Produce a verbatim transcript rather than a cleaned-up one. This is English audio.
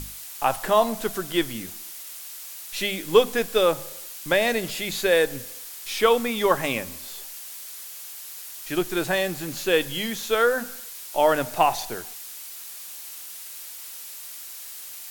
I've come to forgive you." She looked at the man and she said, "Show me your hands." She looked at his hands and said, "You, sir, are an imposter."